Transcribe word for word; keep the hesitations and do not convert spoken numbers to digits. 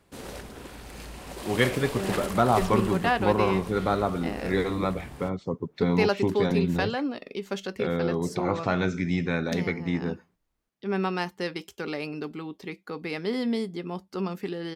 وغير كده كنت ب- بلعب Ett برضو nyår där då, بتمرن det وكده بلعب är الرياضة اللي أنا بحبها فكنت delat i مبسوط två يعني هناك. tillfällen. I första آه، tillfället واتعرفت så على ناس جديدة لعيبة eh, جديدة. men man mäter vikt och längd och blodtryck och B M I, midjemått och man fyller i